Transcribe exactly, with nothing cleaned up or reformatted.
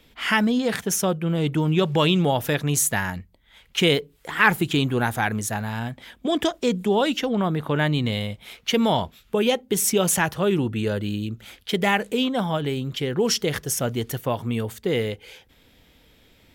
همه اقتصاددانای دنیا با این موافق نیستن که حرفی که این دو نفر میزنن. منتها ادعایی که اونا میکنن اینه که ما باید به سیاست‌هایی رو بیاریم که در عین حال این که رشد اقتصادی اتفاق میفته